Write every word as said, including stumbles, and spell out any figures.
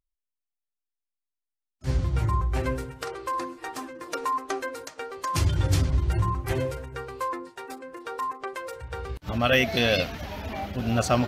हमारा एक नशा